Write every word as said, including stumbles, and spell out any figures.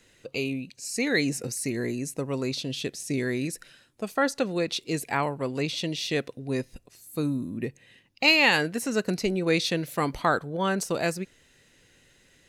a series of series, the relationship series, the first of which is our relationship with food. And this is a continuation from part one. So as we